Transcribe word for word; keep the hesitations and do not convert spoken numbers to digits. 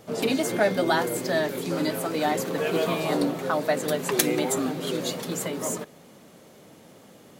Can you describe the last uh, few minutes on the ice with the P K and how Vasilevsky made some huge key saves?